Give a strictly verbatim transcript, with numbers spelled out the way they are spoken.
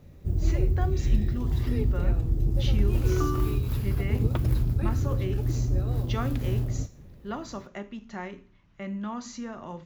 Symptoms include fever, chills, headache, muscle aches, joint aches, loss of appetite, and nausea or